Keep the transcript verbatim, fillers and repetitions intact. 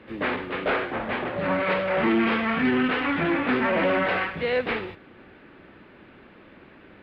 Debbie.